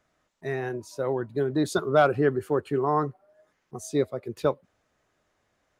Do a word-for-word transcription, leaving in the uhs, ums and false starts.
And so we're going to do something about it here before too long. Let's see if I can tilt